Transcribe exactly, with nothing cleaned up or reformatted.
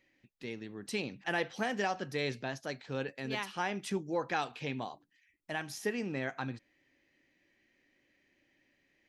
daily routine. And I planned it out the day as best I could. And yeah. the time to work out came up. And I'm sitting there. I'm